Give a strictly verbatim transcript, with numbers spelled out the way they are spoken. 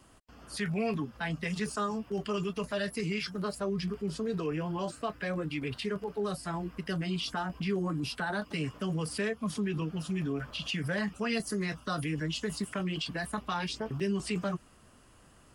Segundo, a interdição, o produto oferece risco da saúde do consumidor e é o nosso papel advertir a população e também estar de olho, estar atento. Então você, consumidor, consumidora, que tiver conhecimento da venda especificamente dessa pasta, denuncie para o